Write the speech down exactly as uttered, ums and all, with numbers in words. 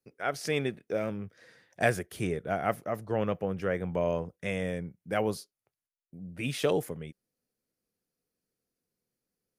I've seen it um as a kid. I, I've I've grown up on Dragon Ball, and that was the show for me.